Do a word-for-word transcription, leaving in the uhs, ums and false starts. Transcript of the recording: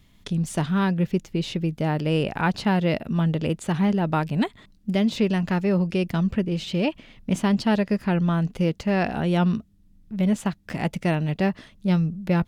කිම් සහ ග්‍රිෆිත් විශ්වවිද්‍යාලයේ ආචාර්ය මණ්ඩලයේත් සහාය ලබාගෙන දැන් ශ්‍රී ලංකාවේ ඔහුගේ ගම් ප්‍රදේශයේ මේ සංචාරක කර්මාන්තයට යම් වෙනසක් ඇති කරන්නට යම් ව්‍යාපෘති